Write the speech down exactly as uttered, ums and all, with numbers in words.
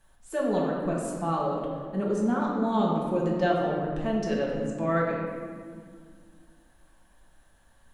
Similar requests followed, and it was not long before the devil repented of his bargain.